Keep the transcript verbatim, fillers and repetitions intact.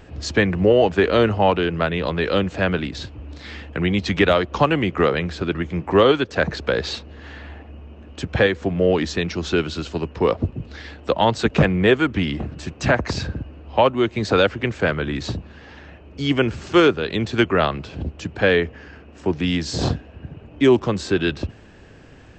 spend more of their own hard-earned money on their own families. And we need to get our economy growing so that we can grow the tax base to pay for more essential services for the poor. The answer can never be to tax hardworking South African families even further into the ground to pay for these ill-considered